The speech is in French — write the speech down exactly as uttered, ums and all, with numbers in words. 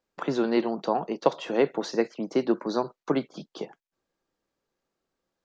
Emprisonné longtemps et torturé pour ses activités d'opposant politique.